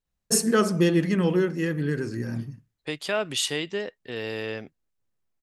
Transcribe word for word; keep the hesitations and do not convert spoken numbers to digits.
biraz belirgin oluyor diyebiliriz yani. Peki abi şeyde e,